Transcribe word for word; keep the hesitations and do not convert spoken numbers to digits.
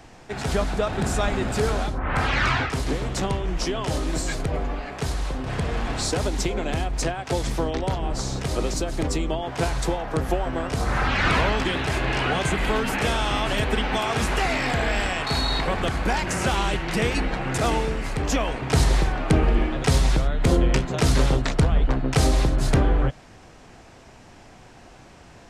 Jumped up excited too. Dayton Jones, seventeen and a half tackles for a loss for the second team all Pac twelve performer. Hogan wants the first down. Anthony Barr is there. From the backside, Dayton Jones. Touchdown strike.